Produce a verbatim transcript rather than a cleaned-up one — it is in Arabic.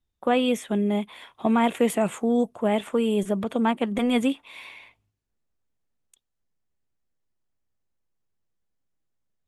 كويس، وان هم عرفوا يسعفوك وعرفوا يظبطوا معاك الدنيا دي.